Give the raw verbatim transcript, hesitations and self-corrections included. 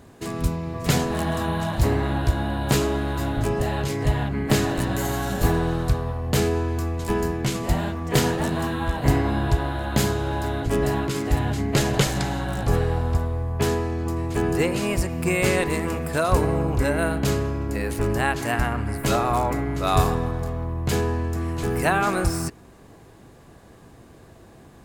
Days are getting colder as the night time is falling apart. Conversation